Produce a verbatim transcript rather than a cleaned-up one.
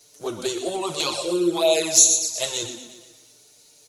would be all of your hallways and your